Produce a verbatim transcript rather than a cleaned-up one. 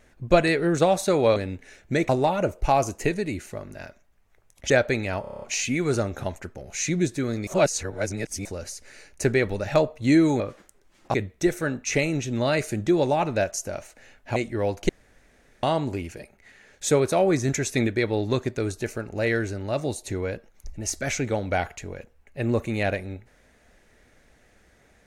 But it was also uh, and make a lot of positivity from that. Stepping out, she was uncomfortable. She was doing the plus, her wasn't it selfless to be able to help you uh, a different change in life and do a lot of that stuff. How eight-year-old kid, mom leaving. So it's always interesting to be able to look at those different layers and levels to it, and especially going back to it and looking at it and